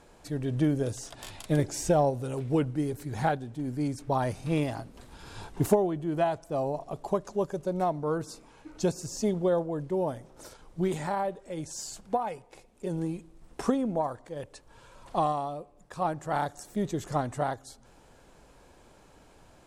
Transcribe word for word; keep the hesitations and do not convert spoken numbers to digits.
easier to do this in Excel than it would be if you had to do these by hand. Before we do that, though, a quick look at the numbers just to see where we're doing. We had a spike in the pre-market uh, contracts, futures contracts,